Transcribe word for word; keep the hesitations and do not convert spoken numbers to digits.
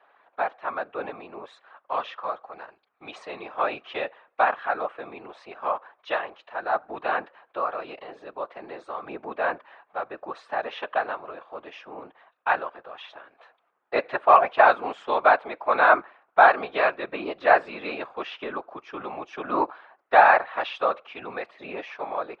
بر تمدن مینوس آشکار کنند. میسنی هایی که برخلاف مینوسی ها جنگ طلب بودند، دارای انضباط نظامی بودند و به گسترش قلمرو خودشون علاقه داشتند. اتفاقی که از اون صحبت میکنم برمیگرده به یه جزیره خوشگل و کوچولو موچولو در هشتاد کیلومتری شمال